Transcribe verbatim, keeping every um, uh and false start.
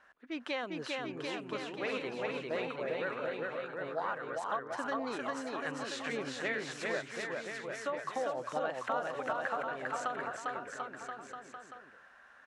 We began this began was waiting, waiting, waiting, waiting. Water was up to the knees, and the stream very swift, so cold that I thought it would cut me in sun, sun, sun, sun, sun, sun.